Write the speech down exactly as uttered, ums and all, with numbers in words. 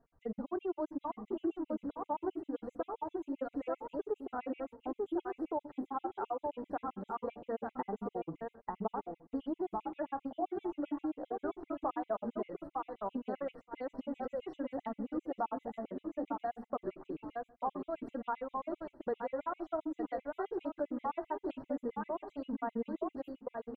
Dhoni was not Dhoni was not always here. So always here. Players exercise, exercise, focus out, out, out, out, and bold. But the Indian batter have always maintained a low profile on this profile on their express his decisions and news about and news about publicity. Although it's a bio of it, but there are some that run because might have taken this watching by the by the